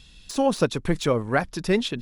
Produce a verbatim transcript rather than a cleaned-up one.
saw such a picture of rapt attention.